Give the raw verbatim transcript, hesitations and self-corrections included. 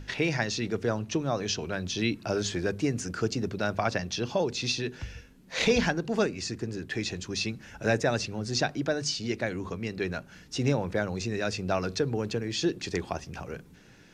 黑函是一个非常重要的一个手段之一，而随着电子科技的不断发展之后，其实黑函的部分也是跟着推陈出新。而在这样的情况之下，一般的企业该如何面对呢？今天我们非常荣幸的邀请到了郑博文郑律师，就这个话题讨论。